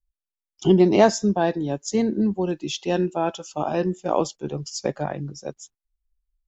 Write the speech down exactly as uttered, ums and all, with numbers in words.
In den ersten beiden Jahrzehnten wurde die Sternwarte vor allem für Ausbildungszwecke eingesetzt.